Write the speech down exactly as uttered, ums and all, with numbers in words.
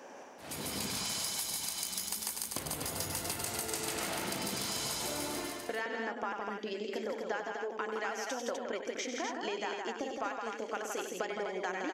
రానున్న పార్లమెంటు ఎన్నికల్లో దాదాపు అన్ని రాష్ట్రాల్లో ప్రత్యక్షంగా లేదా ఇతర పార్టీలతో కలిసి బరిలో ఉండాలని